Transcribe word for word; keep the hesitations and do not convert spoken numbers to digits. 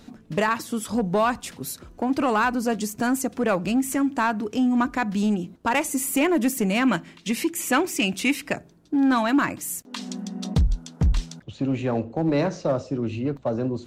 Braços robóticos, controlados à distância por alguém sentado em uma cabine. Parece cena de cinema, de ficção científica? Não é mais. O cirurgião começa a cirurgia fazendo os